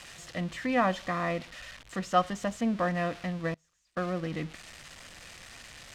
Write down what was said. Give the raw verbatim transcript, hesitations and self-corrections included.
and triage guide for self-assessing burnout and risks for related